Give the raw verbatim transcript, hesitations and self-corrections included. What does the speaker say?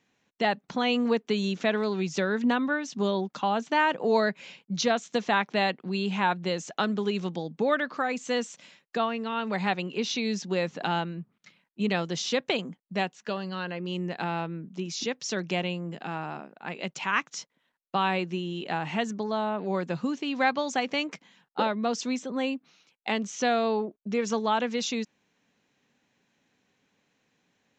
that playing with the Federal Reserve numbers will cause that, or just the fact that we have this unbelievable border crisis going on? We're having issues with, um, you know, the shipping that's going on. I mean, um, these ships are getting uh, attacked by the uh, Hezbollah or the Houthi rebels, I think, uh, most recently. And so there's a lot of issues.